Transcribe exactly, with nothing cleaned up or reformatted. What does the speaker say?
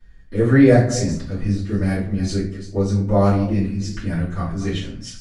Every accent of his dramatic music was embodied in his piano compositions.